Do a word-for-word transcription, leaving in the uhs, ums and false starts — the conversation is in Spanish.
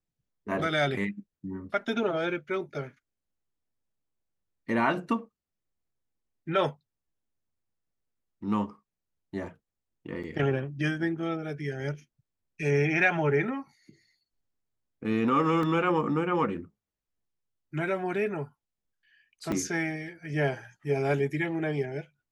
Dale, Dale. dale. Eh, Parte tú, no, a ver, pregúntame. ¿era alto? No. No. Ya. Ya, Ya, ya. mira, yo tengo otra tía, a ver. Eh, ¿era moreno? Eh, no, no, no era, mo- no era moreno. No era moreno. Sí. Entonces, ya, ya, dale, tírame una mía, a ver.